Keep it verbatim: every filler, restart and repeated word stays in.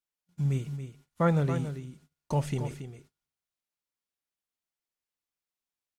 May, finally, finally confirmé.